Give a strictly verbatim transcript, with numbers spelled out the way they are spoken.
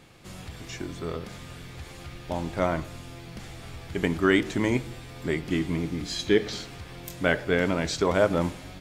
which is a long time. They've been great to me. They gave me these sticks back then, and I still have them.